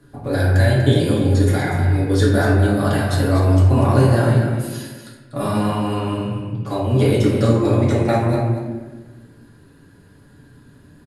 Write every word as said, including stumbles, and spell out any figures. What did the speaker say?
hoặc là cái cái diện của quận sư phạm, quận sư phạm như ở đại học Sài Gòn nó có mở cái đấy. Ờ, còn muốn dạy trường tư và mấy trung tâm đó.